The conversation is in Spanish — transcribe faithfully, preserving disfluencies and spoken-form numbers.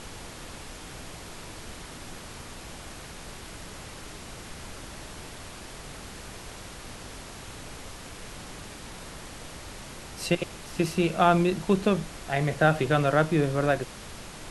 Sí, sí, sí. Ah, mi- justo ahí me estaba fijando rápido, es verdad que